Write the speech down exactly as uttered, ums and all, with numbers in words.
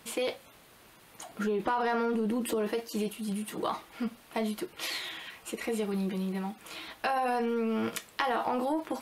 C'est... J'ai pas vraiment de doute sur le fait qu'ils étudient du tout, hein. Pas du tout. C'est très ironique bien évidemment. Euh, alors en gros pour